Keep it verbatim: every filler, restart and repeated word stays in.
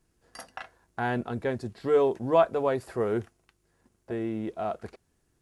and I'm going to drill right the way through the, uh, the